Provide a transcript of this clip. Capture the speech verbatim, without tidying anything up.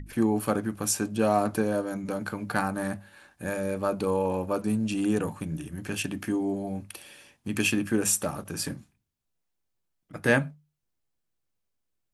più, fare più passeggiate, avendo anche un cane, eh, vado, vado in giro, quindi mi piace di più, mi piace di più l'estate, sì. A te?